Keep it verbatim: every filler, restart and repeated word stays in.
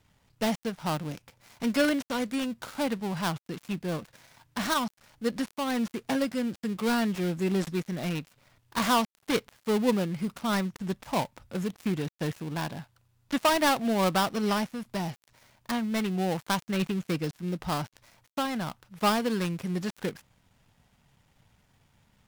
Bess of Hardwick, and go inside the incredible house that she built, a house that defines the elegance and grandeur of the Elizabethan age, a house fit for a woman who climbed to the top of the Tudor social ladder. To find out more about the life of Bess, and many more fascinating figures from the past, sign up via the link in the description.